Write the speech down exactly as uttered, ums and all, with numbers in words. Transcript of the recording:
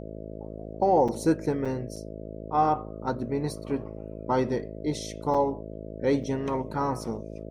All settlements are administered by the Eshkol Regional Council.